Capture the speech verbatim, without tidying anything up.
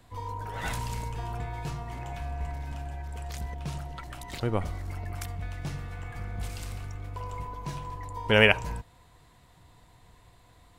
Ahí va. Mira, mira.